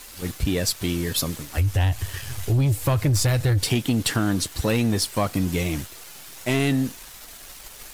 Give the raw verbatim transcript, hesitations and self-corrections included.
like P S P or something like that. We fucking sat there taking turns playing this fucking game. And